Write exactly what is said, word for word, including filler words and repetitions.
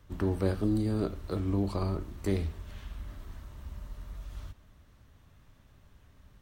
D'Auvergne-Lauragais